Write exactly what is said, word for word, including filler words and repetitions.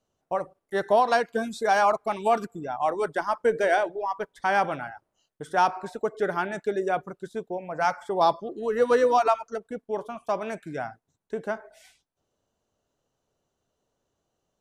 और एक और लाइट कहीं से आया और कन्वर्ज किया, और वो जहाँ पे गया वो वहाँ पे छाया बनाया। जैसे आप किसी को चिढ़ाने के लिए या फिर किसी को मजाक से आप वो ये वही वाला मतलब कि पोर्शन सबने किया है, ठीक है।